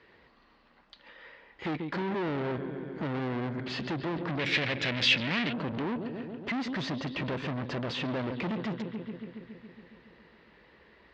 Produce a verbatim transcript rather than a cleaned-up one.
Et que euh, euh, c'était donc une affaire internationale, et que donc, puisque c'était une affaire internationale, qu'elle était